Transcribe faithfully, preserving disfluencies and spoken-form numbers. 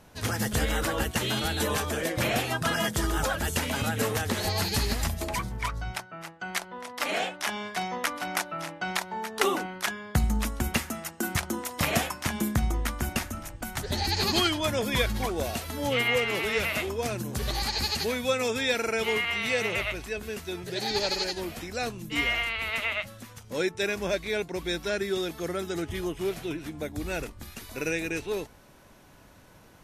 Muy buenos días, Cuba. Muy buenos días, cubanos. Muy buenos días, revoltilleros, especialmente bienvenidos a Revoltilandia. Hoy tenemos aquí al propietario del corral de los chivos sueltos y sin vacunar. Regresó.